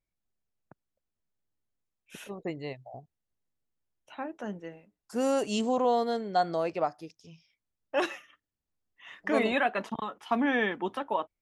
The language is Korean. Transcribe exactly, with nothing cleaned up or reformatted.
그때부터 인제 뭐 살짝 인제 그 이후로는 "난 너에게 맡길게." 그 너는 이후로 약간 저 잠을 못 잘 것 같